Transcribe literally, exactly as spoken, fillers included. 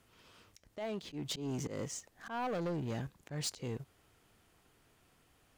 Thank you, Jesus. Hallelujah. Verse two.